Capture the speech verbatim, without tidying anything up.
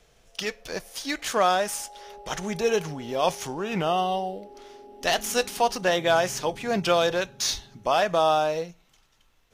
skip a few tries, but we did it, we are free now. That's it for today, guys. Hope you enjoyed it. Bye bye.